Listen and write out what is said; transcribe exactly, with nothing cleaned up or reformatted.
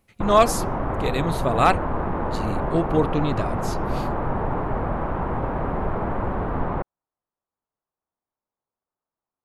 E nós queremos falar de oportunidades.